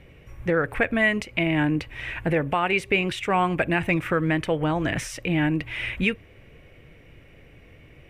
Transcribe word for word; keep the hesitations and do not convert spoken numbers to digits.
their equipment and their bodies being strong, but nothing for mental wellness. And you